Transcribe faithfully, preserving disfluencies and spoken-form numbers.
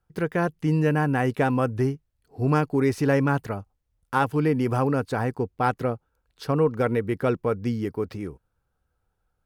चित्रका तिनजना नायिकामध्ये हुमा कुरेसीलाई मात्र आफूले निभाउन चाहेको पात्र छनोट गर्ने विकल्प दिइएको थियो।